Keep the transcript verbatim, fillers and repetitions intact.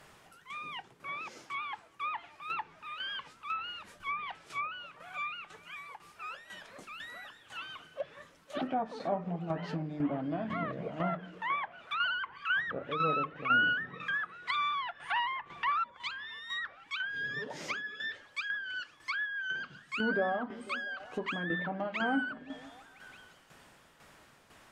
Du darfst auch noch mal zunehmen, ne? Ja. So, immer der Kleine. Du da, guck mal in die Kamera.